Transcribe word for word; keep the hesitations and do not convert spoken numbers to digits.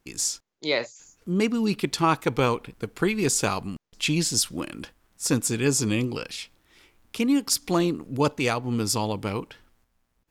Yes. Maybe we could talk about the previous album, Jesus Wind, since it is in English. Can you explain what the album is all about?